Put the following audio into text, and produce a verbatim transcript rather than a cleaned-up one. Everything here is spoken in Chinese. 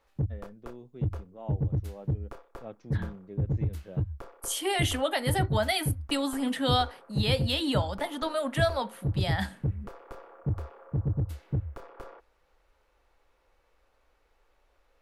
人都会警告我说，就是要注意你这个自行车。确实，我感觉在国内丢自行车也也有，但是都没有这么普遍。